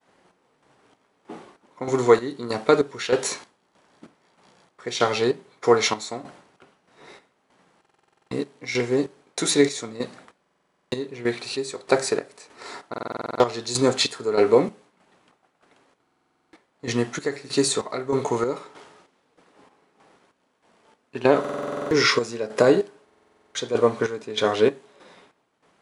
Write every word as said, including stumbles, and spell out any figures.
Comme vous le voyez, il n'y a pas de pochette préchargée pour les chansons. Et je vais tout sélectionner et je vais cliquer sur Tag Select. Alors j'ai dix-neuf titres de l'album. Et je n'ai plus qu'à cliquer sur Album Cover. Et là, je choisis la taille de l'album que je vais télécharger.